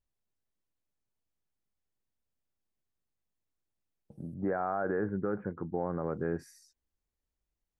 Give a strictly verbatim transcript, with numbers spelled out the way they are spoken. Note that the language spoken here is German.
Ja, der ist in Deutschland geboren, aber der ist